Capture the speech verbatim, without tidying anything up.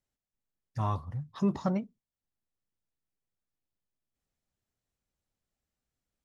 아, 그래? 한 판이?